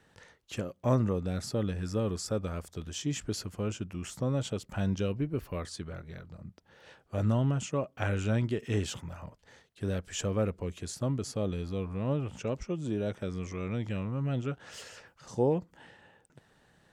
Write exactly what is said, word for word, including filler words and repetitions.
که آن را در سال هزار و صد و هفتاد و شش به سفارش دوستانش از پنجابی به فارسی برگرداند و نامش را ارژنگ عشق نهاد که در پیشاور پاکستان به سال هزار و نه چاپ شد. زیرک از نوشیروان که من منجا. خب